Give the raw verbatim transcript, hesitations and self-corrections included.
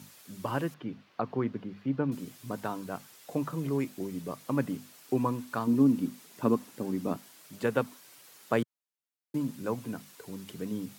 ꯚꯥꯔꯠꯀꯤ ꯑꯀꯣꯏꯕꯒꯤ ꯐꯤꯕꯝꯒꯤ ꯃꯇꯥꯡꯗ ꯈꯣꯡꯈꯪꯂꯣꯏ ꯑꯣꯏꯔꯤꯕ ꯑꯃꯗꯤ ꯎꯃꯪ ꯀꯥꯡꯂꯣꯟꯒꯤ ꯊꯕꯛ ꯇꯧꯔꯤꯕ ꯖꯥꯗꯕ ꯄꯌꯦꯡ ꯂꯧꯗꯨꯅ ꯊꯣꯟꯈꯤꯕꯅꯤ꯫